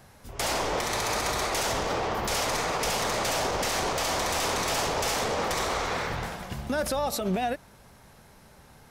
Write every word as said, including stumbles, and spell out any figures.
That's awesome, man.